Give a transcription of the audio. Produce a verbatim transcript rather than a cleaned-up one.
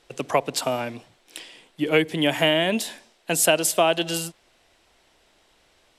at the proper time. You open your hand and satisfy the, des-